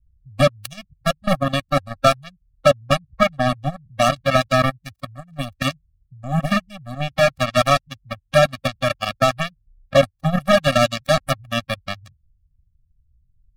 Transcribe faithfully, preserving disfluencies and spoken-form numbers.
जब गीत खत्म होने को होता है तब मंच पर मौजूद बाल कलाकारों के समूह में से बूढ़े की भूमिका कर रहा एक बच्चा निकल कर आता है और सूरजा जलाने का अभिनय करता है।